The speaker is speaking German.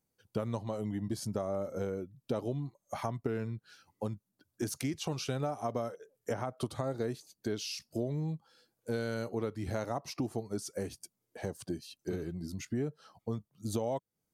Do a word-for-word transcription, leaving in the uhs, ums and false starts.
dann nochmal irgendwie ein bisschen da, äh, da rumhampeln und es geht schon schneller, aber er hat total recht, der Sprung äh, oder die Herabstufung ist echt heftig äh, in diesem Spiel und sorgt